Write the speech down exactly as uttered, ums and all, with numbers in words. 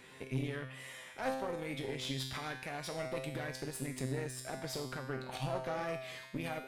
here as part of the Major Issues podcast. I want to thank you guys for listening to this episode covering Hawkeye. We have